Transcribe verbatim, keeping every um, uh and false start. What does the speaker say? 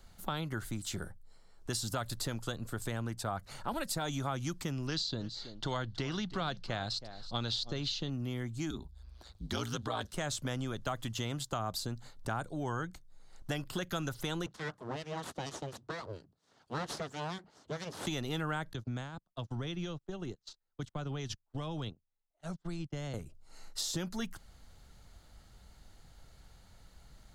Finder feature. This is Doctor Tim Clinton for Family Talk. I want to tell you how you can listen to our daily broadcast on a station near you. Go to the broadcast menu at d r james dobson dot org, then click on the Family Talk radio stations button. Once you're there, you're going to see an interactive map of radio affiliates, which, by the way, is growing every day. Simply